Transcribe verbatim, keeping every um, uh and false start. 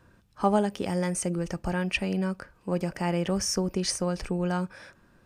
Ha valaki ellenszegült a parancsainak, vagy akár egy rossz szót is szólt róla,